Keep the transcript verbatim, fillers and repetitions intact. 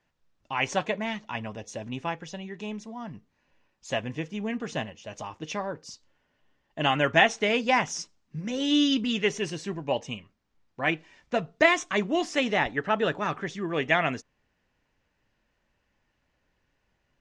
I suck at math. I know that seventy-five percent of your games won. seven fifty win percentage. That's off the charts. And on their best day, yes, maybe this is a Super Bowl team, right? The best, I will say that. You're probably like, wow, Chris, you were really down on this.